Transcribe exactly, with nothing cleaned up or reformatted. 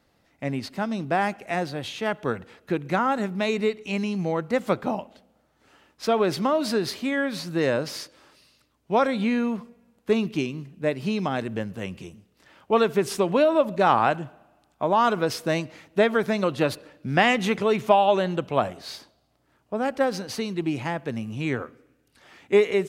And he's coming back as a shepherd. Could God have made it any more difficult? So as Moses hears this, what are you thinking that he might have been thinking? Well, if it's the will of God, a lot of us think that everything will just magically fall into place. Well, that doesn't seem to be happening here. It,